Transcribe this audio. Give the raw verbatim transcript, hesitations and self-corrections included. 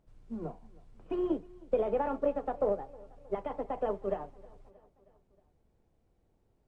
No. Sí, se las llevaron presas a todas. La casa está clausurada.